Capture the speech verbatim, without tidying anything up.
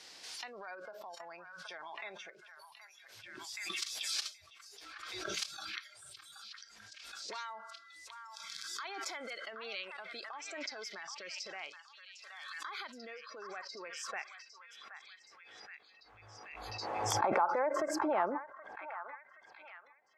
and wrote the following journal entry. Wow. I attended a meeting of the Austin Toastmasters today. I had no clue what to expect. I got there at six p m